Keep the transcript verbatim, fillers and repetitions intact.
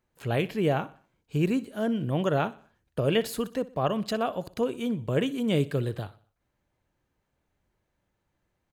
Flight ᱨᱮᱭᱟᱜ ᱦᱤᱨᱤᱡ ᱟᱱ ᱱᱳᱝᱨᱟ ᱴᱚᱭᱞᱮᱴ ᱥᱩᱨᱛᱮ ᱯᱟᱨᱚᱢ ᱪᱟᱞᱟᱜ ᱚᱠᱛᱚ ᱤᱧ ᱵᱟᱹᱲᱤᱡ ᱤᱧ ᱟᱹᱭᱠᱟᱹᱣ ᱞᱮᱫᱟ ᱾